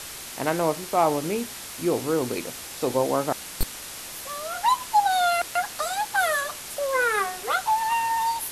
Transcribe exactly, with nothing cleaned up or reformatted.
And I know if you follow me, you're a real leader. So go work hard.